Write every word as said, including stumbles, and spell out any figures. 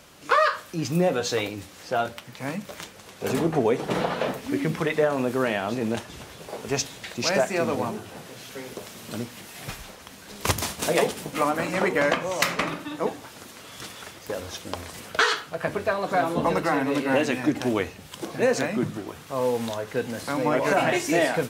he's never seen. So, okay. There's a good boy. We can put it down on the ground in the... Just distract Where's the other one? Okay. Oh, blimey, here we go. Oh. The other screen. Okay, put it down on the ground. On the ground, on the ground. There's a yeah, good okay. boy. There's okay. a good boy. Oh my goodness. Oh my goodness. Now,